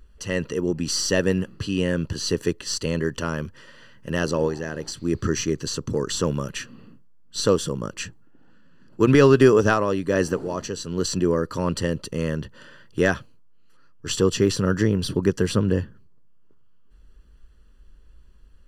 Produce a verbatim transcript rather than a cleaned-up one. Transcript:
tenth. It will be seven p.m. Pacific Standard Time. And as always, addicts, we appreciate the support so much. So, so much. Wouldn't be able to do it without all you guys that watch us and listen to our content. And, yeah, we're still chasing our dreams. We'll get there someday.